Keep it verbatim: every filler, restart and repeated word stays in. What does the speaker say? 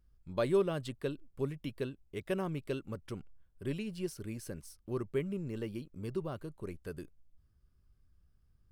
Biological, political, எகனாமிக்கல் மற்றும் religious reasons ஒரு பெண்ணின் நிலையை மெதுவாகக் குறைத்தது.